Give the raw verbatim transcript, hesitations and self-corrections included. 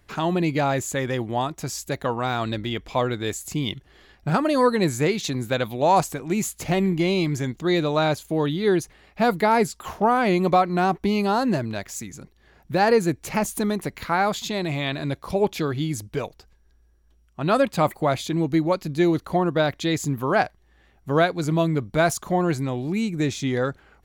how many guys say they want to stick around and be a part of this team? Now, how many organizations that have lost at least ten games in three of the last four years have guys crying about not being on them next season? That is a testament to Kyle Shanahan and the culture he's built. Another tough question will be what to do with cornerback Jason Verrett. Verrett was among the best corners in the league this year,